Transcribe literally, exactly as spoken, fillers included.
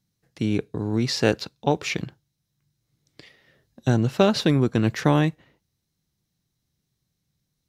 the reset option. And the first thing we're going to try